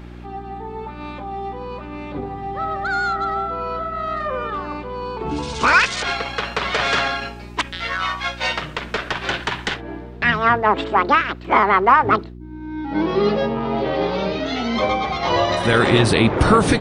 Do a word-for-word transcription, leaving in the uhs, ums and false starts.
I almost forgot for a moment. There is a perfect